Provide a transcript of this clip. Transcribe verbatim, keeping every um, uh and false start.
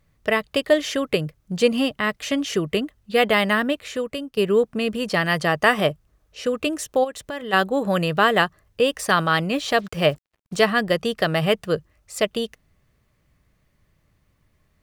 practical shooting, जिन्हें action shooting या dynamic shooting के रूप में भी जाना जाता है, शूटिंग स्पोर्ट्स पर लागू होने वाला एक सामान्य शब्द है जहाँ गति का महत्व सटीक